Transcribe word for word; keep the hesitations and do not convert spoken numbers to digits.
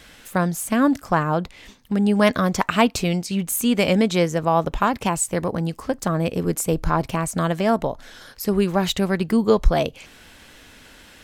from SoundCloud, when you went onto iTunes, you'd see the images of all the podcasts there, but when you clicked on it, it would say podcast not available. So we rushed over to Google Play.